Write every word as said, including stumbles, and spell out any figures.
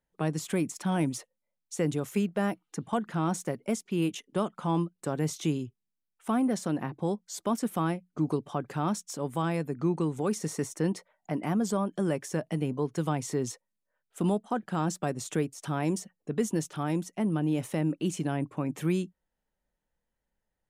by the Straits Times. Send your feedback to podcast at s p h dot com dot s g. Find us on Apple, Spotify, Google Podcasts, or via the Google Voice Assistant and Amazon Alexa-enabled devices. For more podcasts by the Straits Times, the Business Times, and Money F M eighty-nine point three,